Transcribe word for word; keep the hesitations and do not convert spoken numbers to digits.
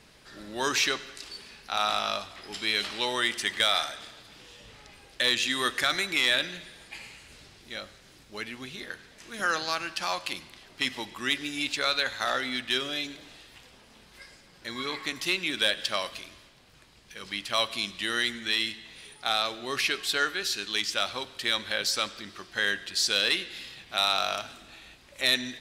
worship uh, will be a glory to God. As you were coming in, you know, what did we hear? We heard a lot of talking. People greeting each other, how are you doing? And we will continue that talking. They'll be talking during the uh, worship service. At least I hope Tim has something prepared to say. Uh, and